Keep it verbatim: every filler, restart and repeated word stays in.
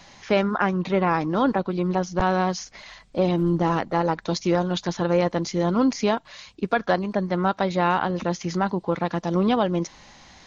fem any rere any, no? En recollim les dades eh, de, de l'actuació del nostre servei d'atenció i denúncia i, per tant, intentem mapejar el racisme que ocorre a Catalunya o almenys